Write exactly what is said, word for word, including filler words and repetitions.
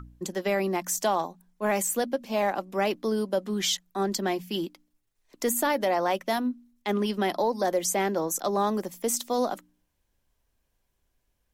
to the very next stall, where I slip a pair of bright blue babouches onto my feet, decide that I like them, and leave my old leather sandals along with a fistful of